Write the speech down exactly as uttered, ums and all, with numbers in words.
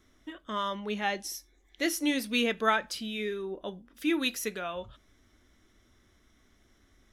Um, we had this news we had brought to you a few weeks ago.